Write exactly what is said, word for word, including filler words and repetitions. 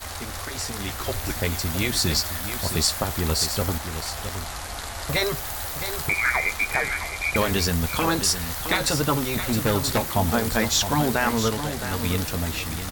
increasingly complicated uses of this fabulous stuff. Again, join us in the comments. Go to the W P builds dot com homepage, scroll down a little bit and there'll be information.